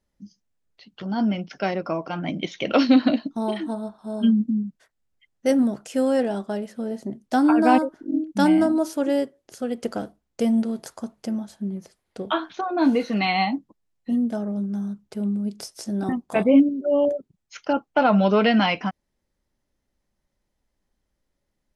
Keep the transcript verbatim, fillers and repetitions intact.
ちょっと何年使えるかわかんないんですけど。はあはあはあ。うんうん。でも キューオーエル 上がりそうですね。旦上がりま那、すね。旦那もそれ、それってか、電動使ってますね、ずっと。あ、そうなんですね。いいんだろうなって思いつつ、ななんかんか、電動使ったら戻れない感